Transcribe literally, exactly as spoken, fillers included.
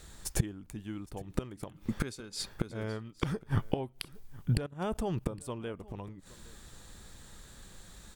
till, till jultomten liksom. Precis, precis. Um, och den här tomten som levde på någon